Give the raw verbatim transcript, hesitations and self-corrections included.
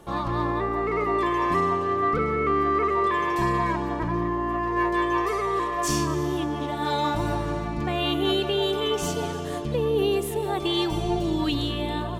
轻柔美丽像绿色的舞瑶，